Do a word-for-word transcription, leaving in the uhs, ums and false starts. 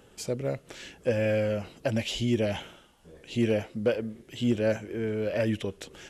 Ennek híre, híre, be, híre eljutott